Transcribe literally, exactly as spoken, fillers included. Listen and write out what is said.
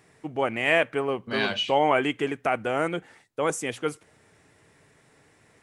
o boné, pelo, pelo tom ali que ele tá dando. Então, assim, as coisas